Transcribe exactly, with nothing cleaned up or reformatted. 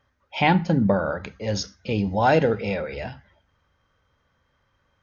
Hampton Burg is a wider area.